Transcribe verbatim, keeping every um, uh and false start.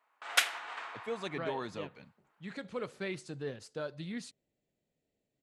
It feels like a right, door is yeah. open. You could put a face to this. The the U C